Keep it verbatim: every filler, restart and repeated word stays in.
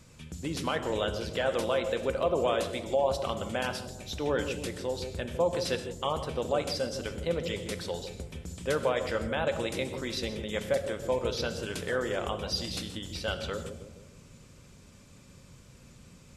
These microlenses gather light that would otherwise be lost on the masked storage pixels and focus it onto the light-sensitive imaging pixels, thereby dramatically increasing the effective photosensitive area on the C C D sensor.